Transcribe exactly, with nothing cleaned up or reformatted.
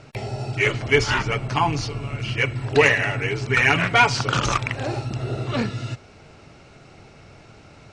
If this is a consular ship, where is the ambassador?